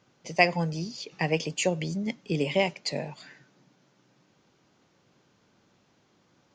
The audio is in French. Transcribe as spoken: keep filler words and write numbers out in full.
Il s'est agrandi avec les turbines et les réacteurs.